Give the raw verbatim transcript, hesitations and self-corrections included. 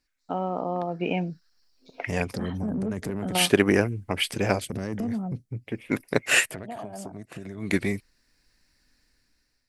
اه اه بي ام. يعني انت لما احنا ربنا بص يكرمك اه تشتري بي ام، هشتريها عشان عادي. طبعا. انت معاك لا لا لا. خمسمية مليون جنيه.